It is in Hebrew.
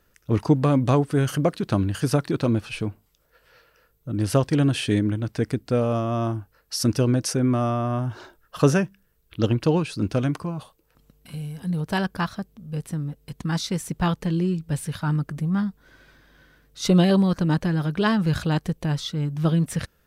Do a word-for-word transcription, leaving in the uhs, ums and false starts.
אבל באו וחיבקתי אותם, אני חיזקתי אותם איפשהו. אני עזרתי לאנשים לנתק את הסנטר מעצם החזה, להרים את הראש, זה נתן להם כוח. אני רוצה לקחת בעצם את מה שסיפרת לי בשיחה המקדימה, שמהר מאוד עמדת על הרגליים והחלטת שדברים צריכים